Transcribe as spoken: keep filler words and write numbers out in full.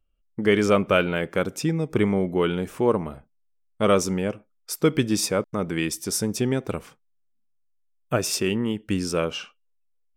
Горизонтальная картина прямоугольной формы. Размер сто пятьдесят на двести сантиметров. Осенний пейзаж.